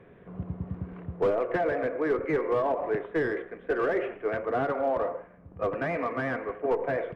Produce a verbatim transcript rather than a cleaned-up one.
Well, tell him that we'll give awfully serious consideration to him, but I don't want to uh, name a man before passing